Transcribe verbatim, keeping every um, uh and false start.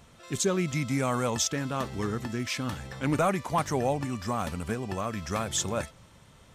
Its L E D D R Ls stand out wherever they shine. And with Audi Quattro all-wheel drive and available Audi Drive Select,